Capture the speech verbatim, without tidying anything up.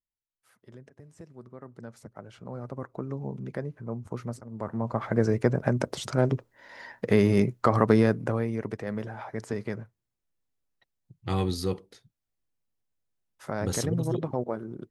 اللي انت تنزل وتجرب بنفسك، علشان هو يعتبر كله ميكانيكا، اللي هو مفيهوش مثلا برمجة حاجة زي كده. لا، انت بتشتغل إيه، كهربيات، دواير بتعملها، حاجات زي كده. اه بالظبط. بس فكلمني برضه برضه هو